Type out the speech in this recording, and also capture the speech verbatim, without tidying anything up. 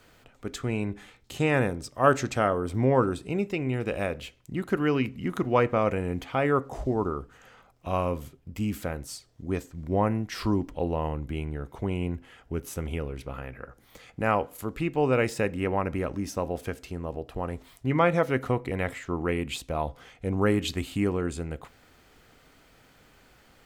between cannons, archer towers, mortars, anything near the edge, you could really, you could wipe out an entire quarter of defense with one troop alone being your queen with some healers behind her. Now, for people that I said you want to be at least level fifteen, level twenty, you might have to cook an extra rage spell and rage the healers in the